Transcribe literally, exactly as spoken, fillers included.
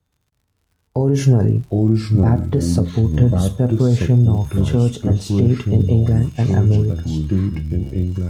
Originally, Originally, Baptists supported Baptists separation supported of church and state in separation England of and church America. and state in England